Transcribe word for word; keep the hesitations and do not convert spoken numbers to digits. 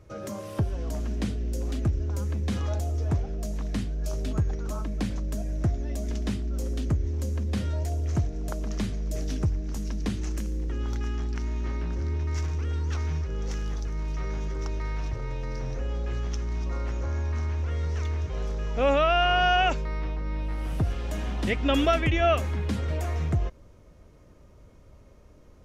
एक number video.